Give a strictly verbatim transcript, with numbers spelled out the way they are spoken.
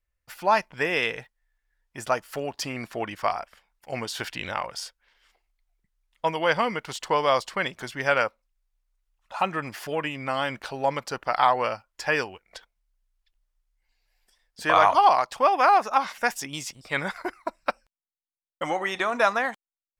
flight there is like fourteen forty-five, almost fifteen hours. On the way home, it was twelve hours twenty because we had a one hundred forty-nine kilometer per hour tailwind. So you're wow. like, oh, twelve hours? Ah, oh, that's easy, you know? And what were you doing down there?